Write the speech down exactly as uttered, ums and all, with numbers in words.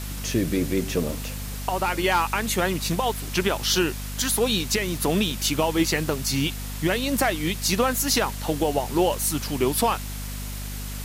to be vigilant. 澳大利亚安全与情报组织表示，之所以建议总理提高危险等级，原因在于极端思想透过网络四处流窜。